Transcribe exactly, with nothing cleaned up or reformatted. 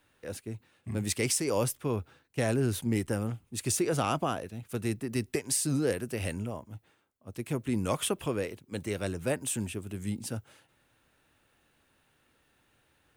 Jeg skal, mm. Men vi skal ikke se os på kærlighedsmiddag. Vi skal se os arbejde, ikke? For det, det, det er den side af det, det handler om. Ikke? Og det kan jo blive nok så privat, men det er relevant, synes jeg, for det viser,